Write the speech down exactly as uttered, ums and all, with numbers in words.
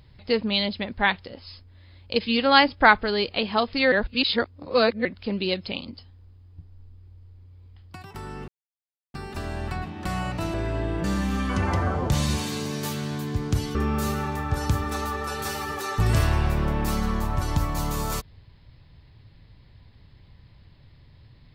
effective management practice. If utilized properly, a healthier future can be obtained.